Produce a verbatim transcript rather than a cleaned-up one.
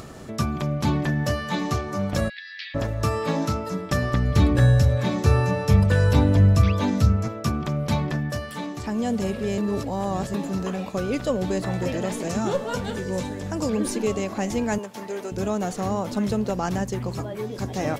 작년 대비해 오신 분들은 거의 일 점 오 배 정도 늘었어요. 그리고 한국 음식에 대해 관심 갖는 분들도 늘어나서 점점 더 많아질 것 같, 같아요.